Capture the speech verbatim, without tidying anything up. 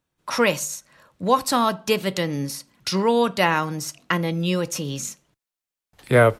Chris, what are dividends, drawdowns and annuities? Yeah,